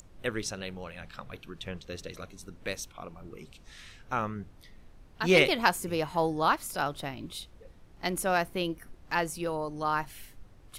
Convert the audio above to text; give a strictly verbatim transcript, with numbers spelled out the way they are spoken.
every Sunday morning. I can't wait to return to those days. Like, it's the best part of my week. Um, I yeah. think it has to be a whole lifestyle change. And so I think as your life